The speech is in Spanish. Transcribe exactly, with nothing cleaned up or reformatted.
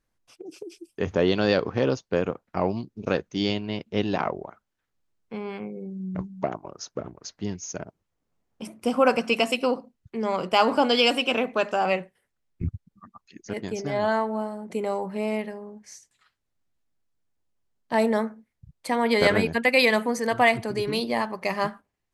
Está lleno de agujeros, pero aún retiene el agua. Mm, Vamos, vamos, piensa. te juro que estoy casi que... bus- No, estaba buscando ya casi que respuesta. A ver. Piensa, Eh, Tiene piensa. agua, tiene agujeros. Ay, no. Chamo, yo Te ya me di rindes. cuenta que yo no funciona para esto. Dime y ya, porque ajá.